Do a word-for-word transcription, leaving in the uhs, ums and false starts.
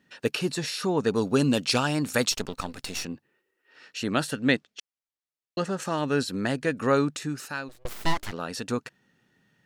The kids are sure they will win the giant vegetable competition. She must admit, of her father's Mega Grow two thousand fertilizer took